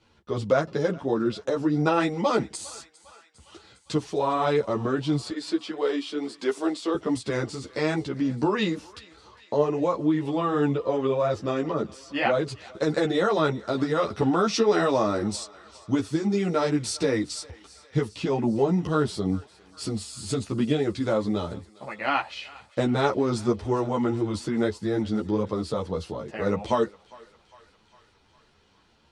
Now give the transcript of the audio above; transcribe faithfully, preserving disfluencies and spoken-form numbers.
goes back to headquarters every nine months to fly emergency situations, different circumstances, and to be briefed on what we've learned over the last nine months. Yeah. Right? And, and the airline, uh, the air, commercial airlines within the United States have killed one person since since the beginning of two thousand nine. Oh my gosh. And that was the poor woman who was sitting next to the engine that blew up on the Southwest flight. Terrible. Right, a part